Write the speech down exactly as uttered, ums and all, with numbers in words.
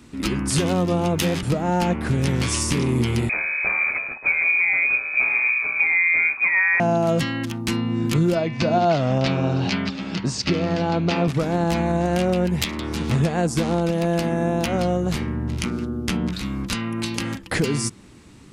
You dumb of hypocrisy. Like the skin on my round has on it, 'cause